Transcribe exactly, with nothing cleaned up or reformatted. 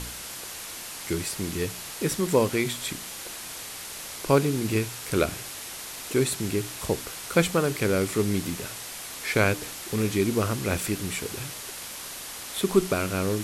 جویس میگه اسم واقعیش چی؟ پالین میگه کلایو. جویس میگه خب کاش منم کلایو رو میدیدم، شاید اون و جری با هم رفیق میشدن. سکوت برقرار